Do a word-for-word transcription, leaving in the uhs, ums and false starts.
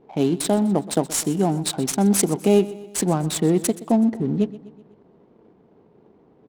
起將陸續使用隨身攝錄機，食環署職工權益